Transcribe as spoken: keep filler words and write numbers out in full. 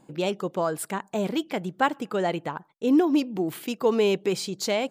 Wielkopolska è ricca di particolarità e nomi buffi come pescicè,